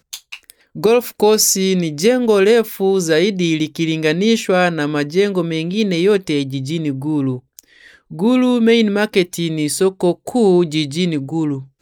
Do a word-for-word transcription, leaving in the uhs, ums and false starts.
Golf course ni jengo refu zaidi likilinganishwa na majengo mengine yote jijini Gulu. Gulu Main Market ni soko kuu jijini Gulu.